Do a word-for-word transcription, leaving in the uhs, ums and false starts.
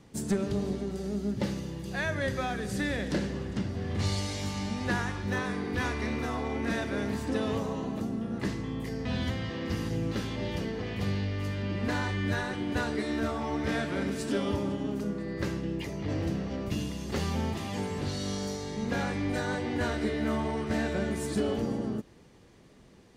Everybody sing. Knock, knock, knocking on heaven's door. Knock, knock, knocking on heaven's door. Knock, knock, knocking on heaven's door.